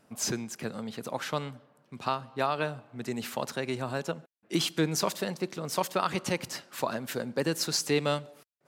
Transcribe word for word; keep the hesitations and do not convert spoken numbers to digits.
sind, kennt man mich jetzt auch schon ein paar Jahre, mit denen ich Vorträge hier halte. Ich bin Softwareentwickler und Softwarearchitekt, vor allem für Embedded-Systeme.